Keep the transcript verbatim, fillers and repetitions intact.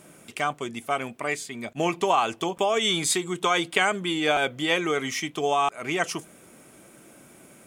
il campo e di fare un pressing molto alto. Poi in seguito ai cambi eh, Biello è riuscito a riacciuffare